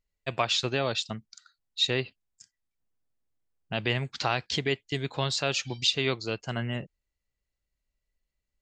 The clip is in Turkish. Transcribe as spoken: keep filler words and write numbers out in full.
E başladı yavaştan. Şey, ya benim takip ettiği bir konser şu bu bir şey yok zaten hani